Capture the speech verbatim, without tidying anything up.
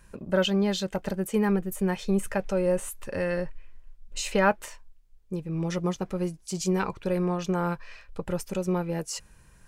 wrażenie, że ta tradycyjna medycyna chińska to jest y, świat, nie wiem, może można powiedzieć dziedzina, o której można po prostu rozmawiać